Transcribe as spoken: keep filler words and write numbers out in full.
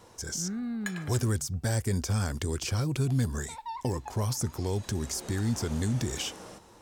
Mm. Whether it's back in time to a childhood memory or across the globe to experience a new dish,